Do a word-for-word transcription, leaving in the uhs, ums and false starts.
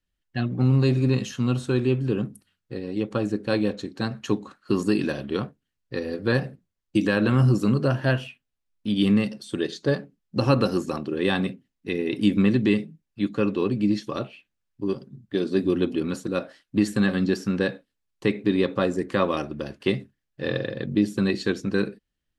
Yani bununla ilgili şunları söyleyebilirim. Ee, yapay zeka gerçekten çok hızlı ilerliyor. Ee, ve ilerleme hızını da her yeni süreçte daha da hızlandırıyor. Yani e, ivmeli bir yukarı doğru gidiş var. Bu gözle görülebiliyor. Mesela bir sene öncesinde tek bir yapay zeka vardı belki. Ee, bir sene içerisinde